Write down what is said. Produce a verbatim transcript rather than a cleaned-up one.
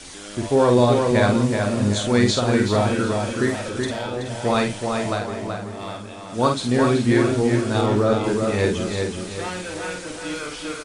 Before a log cabin and its wayside rider creaked white, white, white, once nearly beautiful, now rubbed at the edges.